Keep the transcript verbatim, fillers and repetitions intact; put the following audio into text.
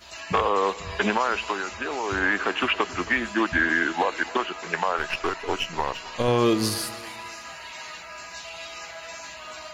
э, понимаю, что я делаю, и хочу, чтобы другие люди в Латвии тоже понимали, что это очень важно.